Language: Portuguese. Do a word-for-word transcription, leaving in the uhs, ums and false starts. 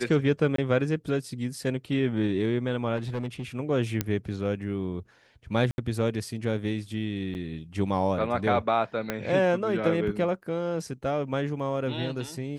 que eu via também vários episódios seguidos, sendo que eu e minha namorada, geralmente, a gente não gosta de ver episódio, de mais de um episódio, assim, de uma vez de, de uma hora, Pra não entendeu? acabar também É, não, tudo e de uma também vez. porque ela cansa e tal, mais de uma hora vendo, Uhum. assim,